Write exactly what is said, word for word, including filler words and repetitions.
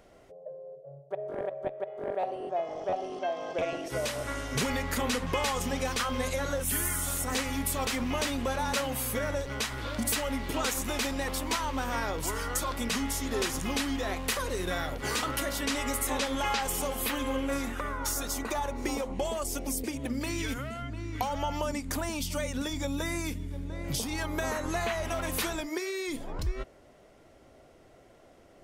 When it come to balls, nigga, I'm the illest. I hear you talking money, but I don't feel it. You twenty plus living at your mama house, talking Gucci this, Louis that, cut it out. I'm catching niggas telling lies so frequently. Since you gotta be a boss if you speak to me. All my money clean, straight legally. G M L A, know they feeling me.